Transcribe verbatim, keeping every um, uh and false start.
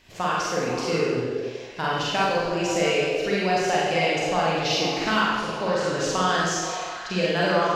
Fox thirty-two. Um, Chicago police say three West Side gangs plotting to shoot cops, of course, in response to yet another